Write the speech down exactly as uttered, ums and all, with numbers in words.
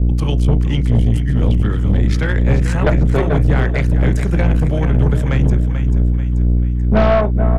trots op, inclusief u als burgemeester. Uh, gaat dit het komend jaar echt uitgedragen worden door de gemeente? Nou, nou